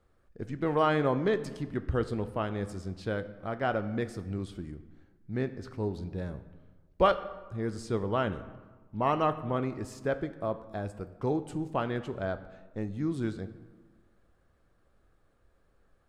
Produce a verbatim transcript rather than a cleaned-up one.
If you've been relying on Mint to keep your personal finances in check, I got a mix of news for you. Mint is closing down. But here's the silver lining. Monarch Money is stepping up as the go-to financial app, and users in